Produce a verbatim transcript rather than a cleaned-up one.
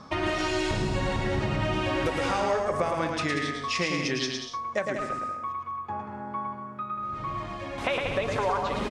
The power of volunteers changes everything. Hey, thanks for watching.